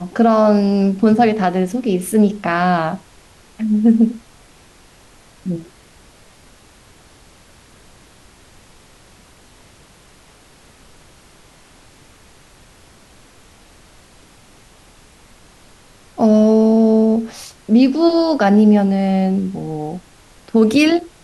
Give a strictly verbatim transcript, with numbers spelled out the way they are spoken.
그런 본성이 다들 속에 있으니까. 음. 어, 미국 아니면은 뭐 독일?